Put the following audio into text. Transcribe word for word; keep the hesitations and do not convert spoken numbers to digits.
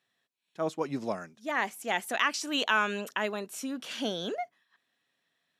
Tell us what you've learned. Yes, yes. So actually, um, I went to Kane.